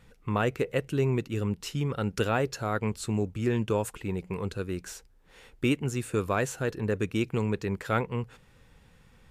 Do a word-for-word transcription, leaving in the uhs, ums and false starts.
Maike Ettling mit ihrem Team an drei Tagen zu mobilen Dorfkliniken unterwegs. Beten Sie für Weisheit in der Begegnung mit den Kranken